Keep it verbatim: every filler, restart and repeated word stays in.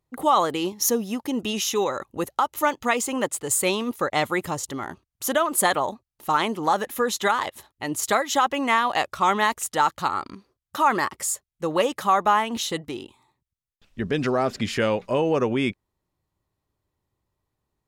Quality, so you can be sure with upfront pricing that's the same for every customer. So don't settle. Find love at first drive and start shopping now at CarMax dot com. CarMax, the way car buying should be. Your Ben Joravsky Show. Oh, what a week.